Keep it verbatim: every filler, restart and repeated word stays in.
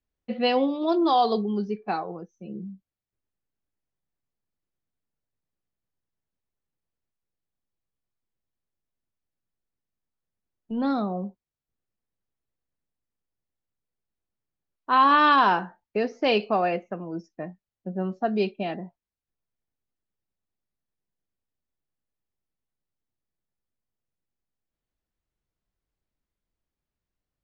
ver um monólogo musical, assim. Não. Ah, eu sei qual é essa música, mas eu não sabia quem era.